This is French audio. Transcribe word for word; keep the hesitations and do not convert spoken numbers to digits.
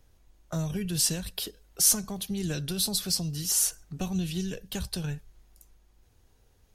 un rue de Sercq, cinquante mille deux cent soixante-dix Barneville-Carteret